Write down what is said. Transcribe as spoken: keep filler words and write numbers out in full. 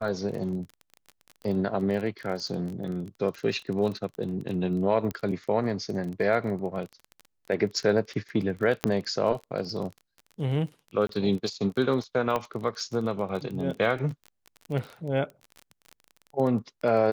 Also in, in Amerika, also in, in, dort, wo ich gewohnt habe, in, in dem Norden Kaliforniens, in den Bergen, wo halt, da gibt es relativ viele Rednecks auch, also Mhm. Leute, die ein bisschen bildungsfern aufgewachsen sind, aber halt in den Ja. Bergen. Ja. Und äh,